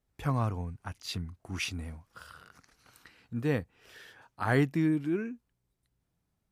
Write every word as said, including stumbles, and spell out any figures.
평화로운 아침 굿이네요. 근데 아이들을